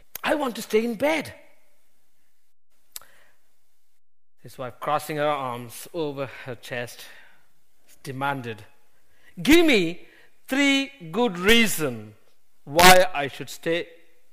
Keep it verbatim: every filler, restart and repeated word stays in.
I want to stay in bed. His wife, crossing her arms over her chest, demanded, give me three good reasons why I should stay